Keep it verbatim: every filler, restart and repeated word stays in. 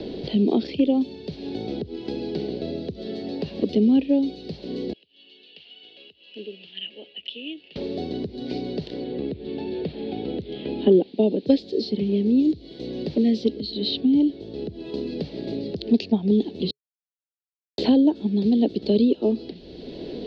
المؤخرة قد مرة نضل مع رواق أكيد. هلأ بابط بس إجر اليمين ونزل إجر الشمال مثل ما عملنا قبل. بس هلأ عم نعملها بطريقة